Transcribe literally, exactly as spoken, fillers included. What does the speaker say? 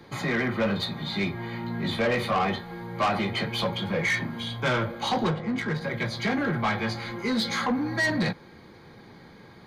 The theory of relativity is verified by the eclipse observations. The public interest that gets generated by this is tremendous.